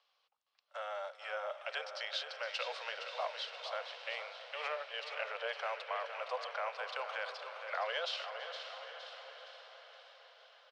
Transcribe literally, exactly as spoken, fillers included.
Uh, je identities matchen over meerdere clouds. Dus dan heb je één user, die heeft een Azure account, maar met dat account heeft hij ook recht in A W S.